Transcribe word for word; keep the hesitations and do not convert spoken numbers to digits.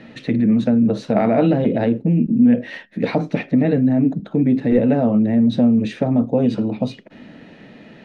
مش تكذب مثلا، بس على الأقل هي... هيكون م- في- حاطط احتمال إنها ممكن تكون بيتهيأ لها، وإن هي مثلا مش فاهمة كويس اللي حصل.